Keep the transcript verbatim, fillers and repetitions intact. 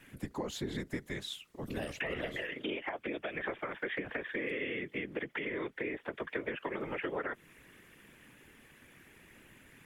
Δικός συζητητής ο κ. Σπαλιάς. Είχα πει όταν ήσασταν στη σύνθεση την Τρίτη ότι είστε το πιο δύσκολο δημοσιογράφο.